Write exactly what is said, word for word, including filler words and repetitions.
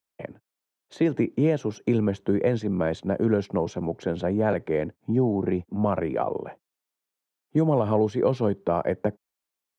Silti Jeesus ilmestyi ensimmäisenä ylösnousemuksensa jälkeen juuri Marialle. Jumala halusi osoittaa, että